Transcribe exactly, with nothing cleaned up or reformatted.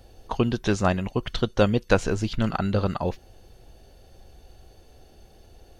gründete seinen Rücktritt damit, dass er sich nun anderen aufgaben